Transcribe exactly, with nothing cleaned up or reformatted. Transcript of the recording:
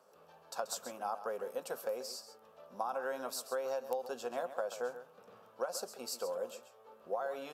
touchscreen operator interface, monitoring of spray head voltage and air pressure, recipe storage, wire